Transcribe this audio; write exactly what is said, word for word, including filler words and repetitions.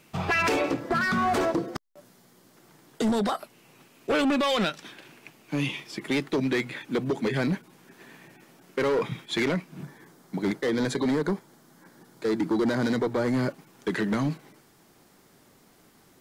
Ay, mo ba? Wala may bawa na. Ay, sekreto umdaig. Labok may hana. Pero, sige lang. Magalikay na lang sa kuniya ko. Kaya di ko ganahan na ng babae nga nagkagnahon.